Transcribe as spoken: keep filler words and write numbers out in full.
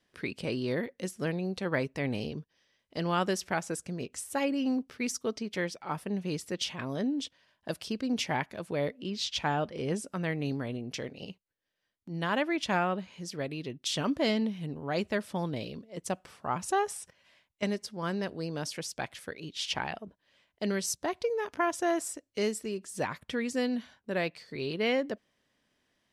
pre-K year is learning to write their name. And while this process can be exciting, preschool teachers often face the challenge of keeping track of where each child is on their name writing journey. Not every child is ready to jump in and write their full name. It's a process, and it's one that we must respect for each child. And respecting that process is the exact reason that I created the